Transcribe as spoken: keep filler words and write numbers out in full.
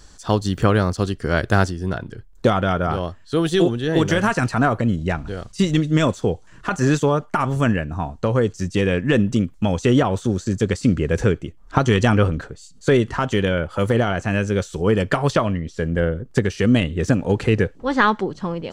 超级漂亮、超级可爱，但他其实是男的。对啊，对啊，对啊。对啊，所以我们其实我们今天 我, 我觉得他想强调跟你一样，对啊，其实没有错。他只是说，大部分人哈都会直接的认定某些要素是这个性别的特点，他觉得这样就很可惜，所以他觉得何非亮来参加这个所谓的高校女神的这个选美也是很 OK 的。我想要补充一点，